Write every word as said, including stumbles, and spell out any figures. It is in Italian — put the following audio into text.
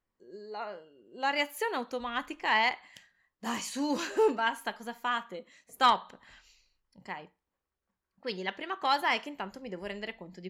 la, la reazione automatica è dai su, basta, cosa fate? Stop. Ok? Quindi la prima cosa è che intanto mi devo rendere conto di